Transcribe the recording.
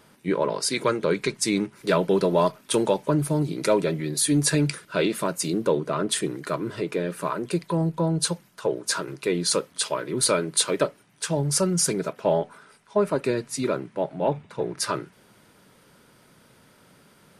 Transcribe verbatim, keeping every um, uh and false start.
與俄羅斯軍隊激戰。有報道話，中國軍方研究人員宣稱喺發展導彈傳感器嘅反擊光光束塗層技術材料上取得創新性嘅突破，開發嘅智能薄膜塗層